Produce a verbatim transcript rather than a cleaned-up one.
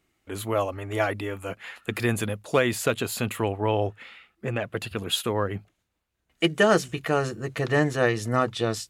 as well. I mean, the idea of the, the cadenza, and it plays such a central role in that particular story. It does, because the cadenza is not just